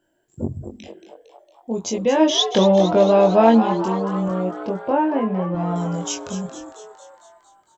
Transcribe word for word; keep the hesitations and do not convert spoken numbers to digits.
У тебя что, голова не думает, тупая Миланочка?